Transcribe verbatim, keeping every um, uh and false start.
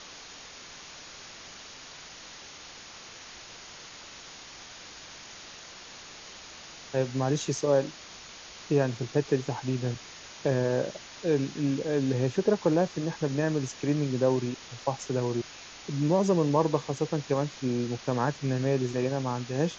طيب معلش سؤال، يعني في الحتة دي تحديدا، آه ال- ال- ال- هي الفكرة كلها في إن إحنا بنعمل سكريننج دوري وفحص دوري. معظم المرضى خاصة كمان في المجتمعات النامية اللي زينا ما عندهاش